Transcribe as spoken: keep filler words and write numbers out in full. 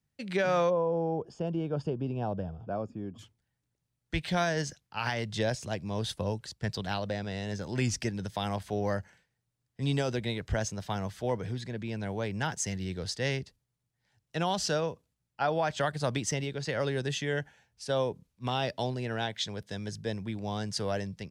go San Diego State beating Alabama. That was huge. Because I just, like most folks, penciled Alabama in as at least getting to the Final Four. And you know they're going to get pressed in the Final Four, but who's going to be in their way? Not San Diego State. And also, I watched Arkansas beat San Diego State earlier this year, so my only interaction with them has been we won, so I didn't think